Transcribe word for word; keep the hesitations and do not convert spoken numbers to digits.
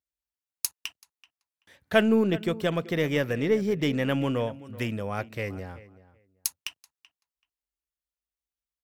KANU nĩkĩo kĩama kĩrĩa gĩathanire ihinda inene mũno thĩinĩ wa Kenya.